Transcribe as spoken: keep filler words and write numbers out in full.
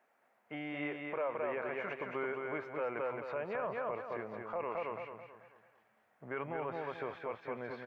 И правда, я хочу, чтобы вы стали функционером спортивным, хорошим. Вернулось все в спортивный